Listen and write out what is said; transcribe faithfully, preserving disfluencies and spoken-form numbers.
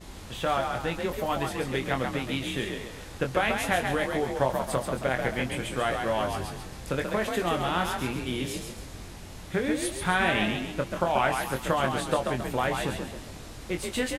So I think you'll find this is going to become a big issue. The banks had record profits off the back of interest rate rises. So the question I'm asking is, who's paying the price for trying to stop inflation? It's just